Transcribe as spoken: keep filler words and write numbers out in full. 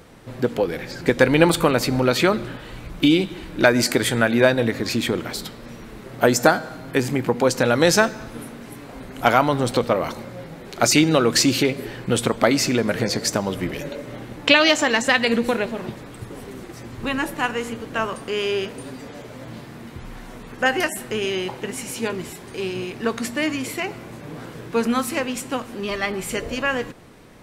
de poderes. Que terminemos con la simulación y la discrecionalidad en el ejercicio del gasto. Ahí está, esa es mi propuesta en la mesa. Hagamos nuestro trabajo. Así nos lo exige nuestro país y la emergencia que estamos viviendo. Claudia Salazar, de Grupo Reforma. Buenas tardes, diputado. Eh, varias eh, precisiones. Eh, lo que usted dice, pues no se ha visto ni en la iniciativa de